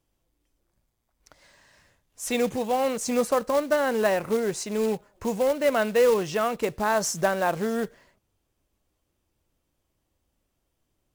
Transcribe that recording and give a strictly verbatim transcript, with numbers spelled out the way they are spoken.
Si nous pouvons, si nous sortons dans la rue, si nous pouvons demander aux gens qui passent dans la rue